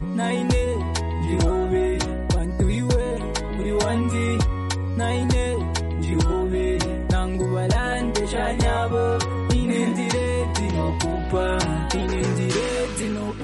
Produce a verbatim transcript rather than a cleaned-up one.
naine Jehove bantuiwe uri wanzi naine Jehove nangu balande shanyabo inendireti no kupa inendireti no